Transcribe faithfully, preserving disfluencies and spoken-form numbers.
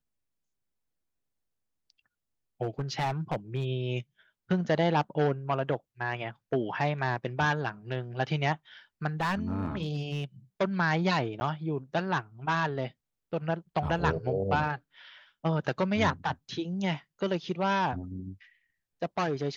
โอ้คุณแชมป์ผมมีเพิ่งจะได้รับโอนมรดกมาไงปู่ให้มาเป็นบ้านหลังหนึ่งแล้วทีเนี้ยมันดันอ่มีาต้นไม้ใหญ่เนาะอยู่ด้านหลังบ้านเลยต้นนั้นตรงด้านหลังโอ้โหมุมบ้านเออแต่ก็ไม่อืมอยากตัดทิ้งไงก็เลยคิดว่าอืมจะปล่อยเฉ